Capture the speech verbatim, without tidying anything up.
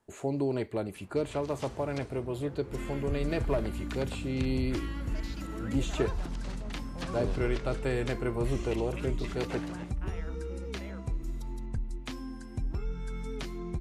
fondul unei planificări și alta să apară neprevăzute pe fondul unei neplanificări și disce. Dai prioritate neprevăzutelor pentru că pe